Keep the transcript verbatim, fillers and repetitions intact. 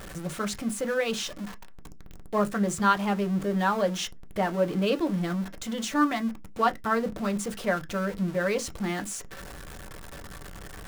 as the first consideration, or from his not having the knowledge that would enable him to determine what are the points of character in various plants